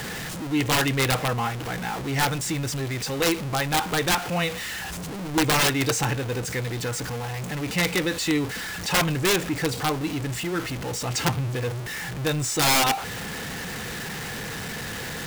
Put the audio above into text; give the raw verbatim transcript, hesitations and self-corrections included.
we've already made up our mind by now. We haven't seen this movie till late, and by not by that point, we've already decided that it's going to be Jessica Lange. And we can't give it to Tom and Viv because probably even fewer people saw Tom and Viv than saw